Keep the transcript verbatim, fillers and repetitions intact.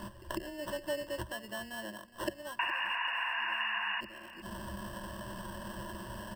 این دیگه کاری به خریدن ندارم.